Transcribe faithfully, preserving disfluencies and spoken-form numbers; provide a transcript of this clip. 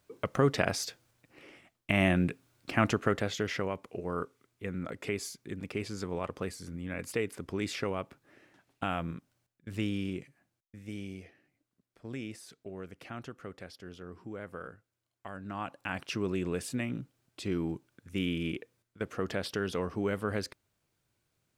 a protest and counter protesters show up, or in a case, in the cases of a lot of places in the United States, the police show up, um, the, the police or the counter protesters or whoever are not actually listening to the, the protesters or whoever has